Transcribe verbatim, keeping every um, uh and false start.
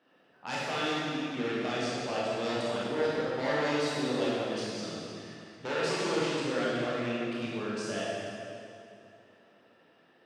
I find your advice applies well to my work, but always feel like I'm missing something. There are situations where I'm targeting keywords that